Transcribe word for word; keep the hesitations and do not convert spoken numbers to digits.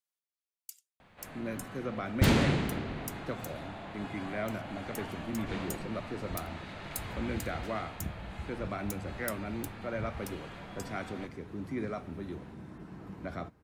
เทศบาลไม่ใช่เจ้าของจริงๆแล้วนะมันก็เป็นสิ่งที่มีประโยชน์สำหรับเทศบาลเพราะเนื่องจากว่าเทศบาลเมืองสระแก้วนั้นก็ได้รับประโยชน์ประชาชนในเขตพื้นที่ได้รับผลประโยชน์นะครับ